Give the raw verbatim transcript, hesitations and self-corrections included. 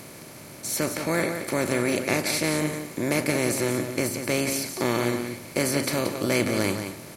Support for the reaction mechanism is based on isotope labeling.